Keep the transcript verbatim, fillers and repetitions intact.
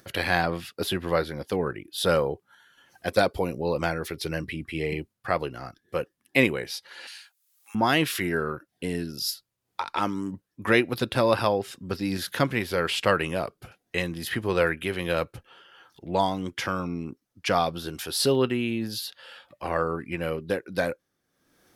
to have a supervising authority. So at that point, will it matter if it's an M P P A? Probably not. But anyways, my fear is I'm great with the telehealth, but these companies that are starting up and these people that are giving up long-term jobs in facilities are, you know, that, that